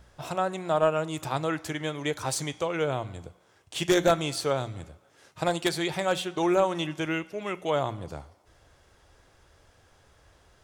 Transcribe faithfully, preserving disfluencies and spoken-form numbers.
하나님 나라라는 이 단어를 들으면 우리의 가슴이 떨려야 합니다. 기대감이 있어야 합니다. 하나님께서 행하실 놀라운 일들을 꿈을 꿔야 합니다.